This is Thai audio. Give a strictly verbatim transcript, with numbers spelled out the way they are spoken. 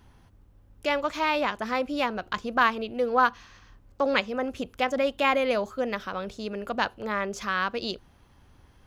แก้มก็แค่อยากจะให้พี่แยมแบบอธิบายให้นิดนึงว่าตรงไหนที่มันผิดแก้มจะได้แก้ได้เร็วขึ้นนะคะบางทีมันก็แบบงานช้าไปอีก